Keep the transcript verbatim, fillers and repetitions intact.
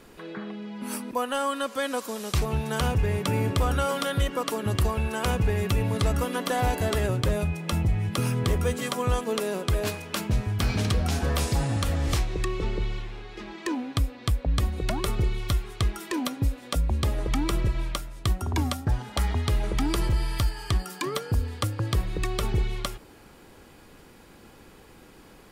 Mbona unapenda kona kona baby, mbona unanipa kona kona baby, mwanza kona taka leo leo, nipe jibu langu leo leo.